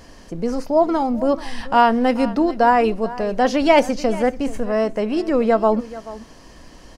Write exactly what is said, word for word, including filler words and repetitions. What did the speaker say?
Безусловно, он был а, на виду, да, и вот даже я сейчас, записывая это видео, я волнуюсь.